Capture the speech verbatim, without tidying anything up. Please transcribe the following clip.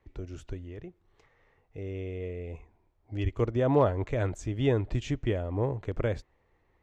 giusto ieri, e vi ricordiamo anche, anzi vi anticipiamo che presto